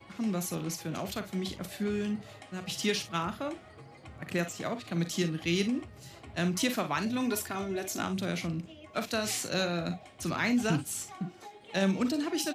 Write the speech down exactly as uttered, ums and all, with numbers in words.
Was soll das für einen Auftrag für mich erfüllen? Dann habe ich Tiersprache. Erklärt sich auch, ich kann mit Tieren reden. Ähm, Tierverwandlung, das kam im letzten Abenteuer schon öfters äh, zum Einsatz. Hm. Ähm, und dann habe ich